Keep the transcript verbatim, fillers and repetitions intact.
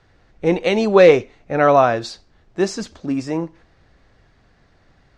in any way in our lives, this is pleasing